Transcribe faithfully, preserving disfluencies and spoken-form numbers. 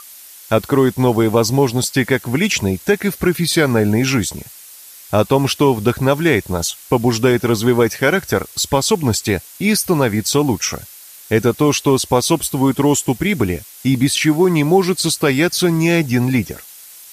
Откроет новые возможности как в личной, так и в профессиональной жизни. О том, что вдохновляет нас, побуждает развивать характер, способности и становиться лучше. Это то, что способствует росту прибыли и без чего не может состояться ни один лидер.